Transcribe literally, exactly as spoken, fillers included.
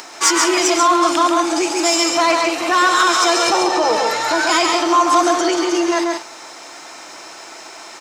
Hier is een ander van de drie tweeënvijftig, Daan Artje Koko. Dan kijkt de man van de drie tien.